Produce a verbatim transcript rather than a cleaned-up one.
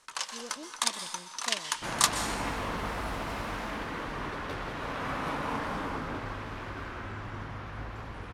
You will inevitably fail.